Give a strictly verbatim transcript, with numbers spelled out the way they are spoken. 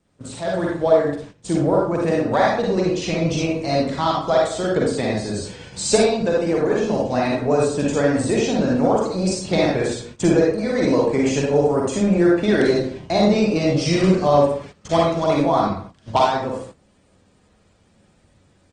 have required to work within rapidly changing and complex circumstances, saying that the original plan was to transition the Northeast campus to the Erie location over a two-year period ending in June of twenty twenty-one. By the